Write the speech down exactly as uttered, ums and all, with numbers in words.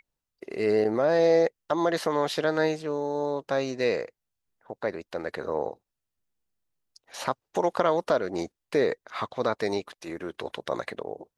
えー前、あんまりその知らない状態で北海道行ったんだけど、札幌から小樽に行って函館に行くっていうルートを取ったんだけど、